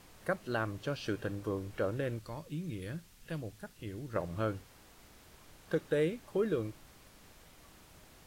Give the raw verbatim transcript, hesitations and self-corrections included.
cách làm cho sự thịnh vượng trở nên có ý nghĩa theo một cách hiểu rộng hơn. Thực tế, khối lượng